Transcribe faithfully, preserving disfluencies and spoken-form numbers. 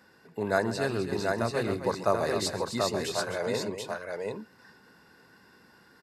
Un àngel el visitava i li portava el Santíssim Sagrament